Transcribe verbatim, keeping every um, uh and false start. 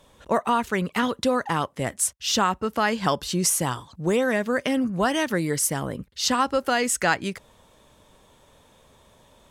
or offering outdoor outfits, Shopify helps you sell. Wherever and whatever you're selling, Shopify's got you.